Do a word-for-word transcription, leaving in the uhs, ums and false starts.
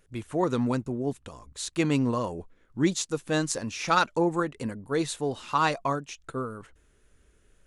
Before them went the wolf dog, skimming low, reached the fence and shot over it in a graceful, high-arched curve.